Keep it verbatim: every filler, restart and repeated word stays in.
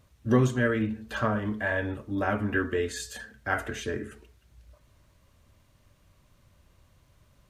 rosemary, thyme, and lavender based aftershave.